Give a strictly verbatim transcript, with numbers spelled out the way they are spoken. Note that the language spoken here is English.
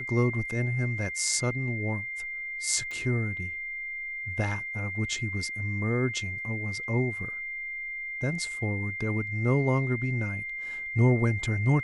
glowed within him that sudden warmth, security. That out of which he was emerging was over. Thenceforward there would no longer be night, nor winter, nor